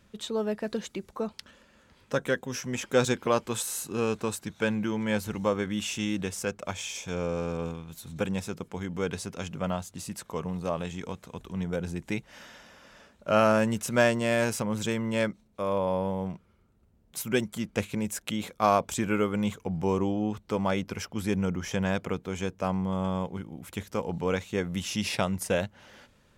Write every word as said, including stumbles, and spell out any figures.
člověka to štípko? Tak jak už Miška řekla, to, to stipendium je zhruba ve výši deset až, v Brně se to pohybuje deset až dvanáct tisíc korun, záleží od, od univerzity. E, nicméně samozřejmě e, studenti technických a přírodovědných oborů to mají trošku zjednodušené, protože tam e, v těchto oborech je vyšší šance